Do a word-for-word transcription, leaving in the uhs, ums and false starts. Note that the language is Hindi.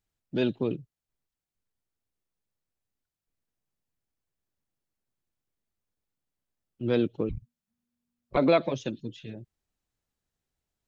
बिल्कुल। बिल्कुल। अगला क्वेश्चन पूछिए।